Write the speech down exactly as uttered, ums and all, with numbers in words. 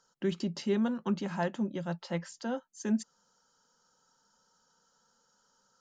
Durch die Themen und die Haltung ihrer Texte sind